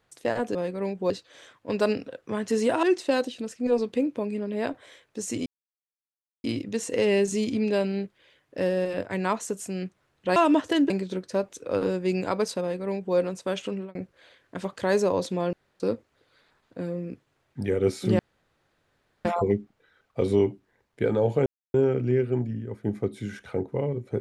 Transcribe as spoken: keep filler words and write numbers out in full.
Fertigweigerung, wo ich und dann meinte sie: „Ja, halt fertig." Und das ging da so Pingpong hin und her, bis sie i bis, äh, sie ihm dann, äh, ein Nachsitzen rei „Ja, mach dein Bett" gedrückt hat, äh, wegen Arbeitsverweigerung, wo er dann zwei Stunden lang einfach Kreise ausmalen musste. Ähm, Ja, das ist ja, wirklich verrückt. Also, wir hatten auch eine Lehrerin, die auf jeden Fall psychisch krank war.